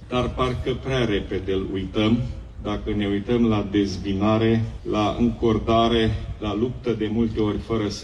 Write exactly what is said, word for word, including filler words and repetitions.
Dar parcă prea repede îl uităm, dacă ne uităm la dezbinare, la încordare, la luptă de multe ori fără